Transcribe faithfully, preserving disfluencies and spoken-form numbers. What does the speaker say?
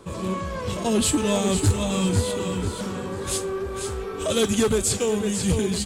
آشورا حالا دیگه به تو میگیش